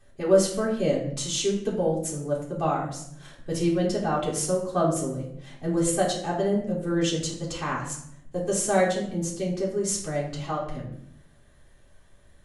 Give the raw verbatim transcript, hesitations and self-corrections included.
It was for him to shoot the bolts and lift the bars, but he went about it so clumsily and with such evident aversion to the task that the sergeant instinctively sprang to help him.